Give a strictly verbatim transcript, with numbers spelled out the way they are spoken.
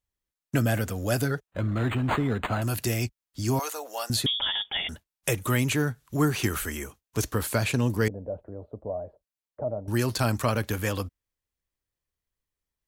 No matter the weather, emergency, or time of day, you're the ones who... At Grainger, we're here for you with professional-grade industrial supplies. Count on real-time product availability.